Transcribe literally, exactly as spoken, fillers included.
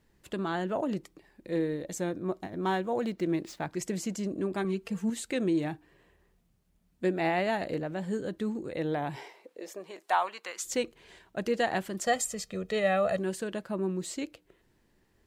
Det er meget alvorligt, øh, altså meget alvorligt demens faktisk. Det vil sige, at de nogle gange ikke kan huske mere, hvem er jeg, eller hvad hedder du, eller sådan helt dagligdags ting. Og det, der er fantastisk jo, det er jo, at når så der kommer musik,